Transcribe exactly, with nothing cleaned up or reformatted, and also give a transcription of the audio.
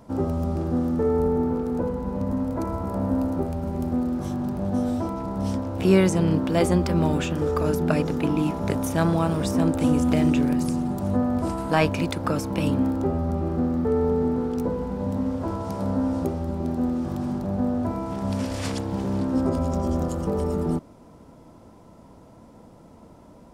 Fear is an unpleasant emotion caused by the belief that someone or something is dangerous, likely to cause pain.